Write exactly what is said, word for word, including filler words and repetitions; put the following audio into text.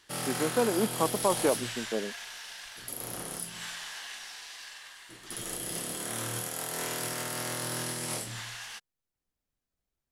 Düşünsene üç katı pas yapmışsın senin.